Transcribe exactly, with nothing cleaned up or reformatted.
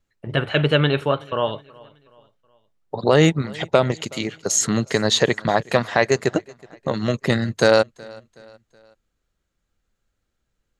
انت بتحب تعمل ايه في وقت فراغ؟ والله بحب أعمل كتير، بس ممكن أشارك معاك كام حاجة كده. ممكن أنت